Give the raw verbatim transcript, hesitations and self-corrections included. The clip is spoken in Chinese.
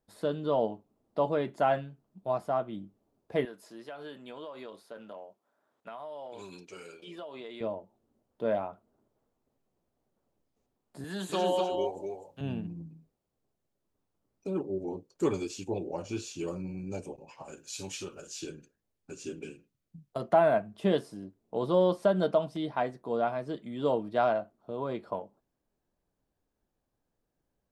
生肉都会沾 wasabi 配着吃，像是牛肉也有生的哦，然后嗯对，鸡肉也有，对啊，只是说我我嗯，但是我个人的习惯，我还是喜欢那种海西红柿海鲜的海鲜类。呃，当然确实，我说生的东西还果然还是鱼肉比较合胃口。